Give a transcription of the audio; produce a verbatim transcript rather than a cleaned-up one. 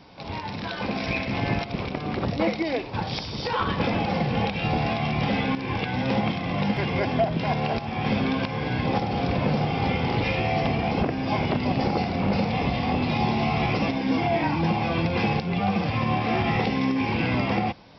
Wicked! Shot!